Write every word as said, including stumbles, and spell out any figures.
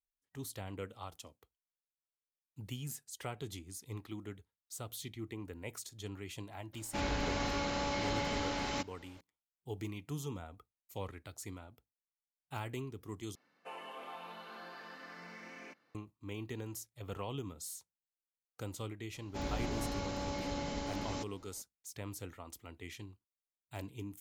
to standard R CHOP. These strategies included substituting the next generation anti-C D K antibody obinutuzumab for rituximab, adding the proteasome maintenance everolimus, consolidation with high-dose chemotherapy and autologous stem cell transplantation, and in